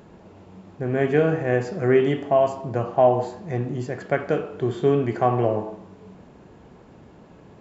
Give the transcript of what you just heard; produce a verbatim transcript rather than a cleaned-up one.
the measure has already passed the House and is expected to soon become law